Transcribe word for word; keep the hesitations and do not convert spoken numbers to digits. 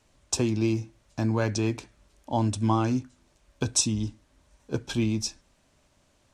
teulu, enwedig, ond mai, y tŷ, y pryd.